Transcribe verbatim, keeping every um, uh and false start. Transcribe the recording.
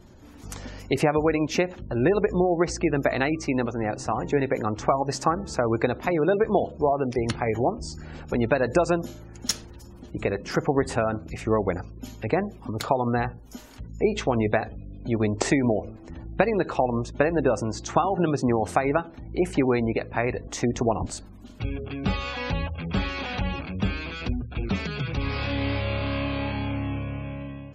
If you have a winning chip, a little bit more risky than betting eighteen numbers on the outside. You're only betting on twelve this time, so we're going to pay you a little bit more rather than being paid once. When you bet a dozen, you get a triple return if you're a winner. Again, on the column there, each one you bet, you win two more. Betting the columns, betting the dozens, twelve numbers in your favour. If you win, you get paid at two to one odds.